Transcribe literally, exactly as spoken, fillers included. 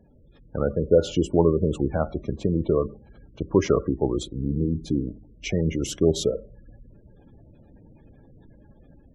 And I think that's just one of the things we have to continue to, to push our people is you need to change your skill set.